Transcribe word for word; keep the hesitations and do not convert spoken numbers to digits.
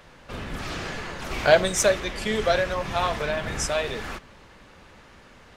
I'm inside the cube. I don't know how, but I'm inside it.